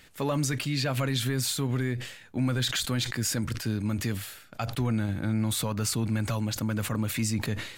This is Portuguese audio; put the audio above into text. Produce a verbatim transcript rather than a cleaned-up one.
Falámos aqui já várias vezes sobre uma das questões que sempre te manteve à tona, não só da saúde mental, mas também da forma física,